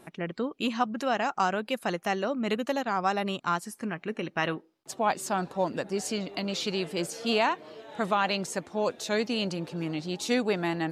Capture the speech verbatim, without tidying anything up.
మాట్లాడుతూ ఈ హబ్ ద్వారా ఆరోగ్య ఫలితాల్లో మెరుగుదల రావాలని ఆశిస్తున్నట్లు తెలిపారు. It's why it's so important that this initiative is here, providing support to the Indian community, to women and